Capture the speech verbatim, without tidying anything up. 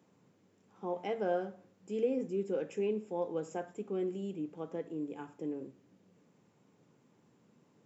however delays due to a train fault were subsequently reported in the afternoon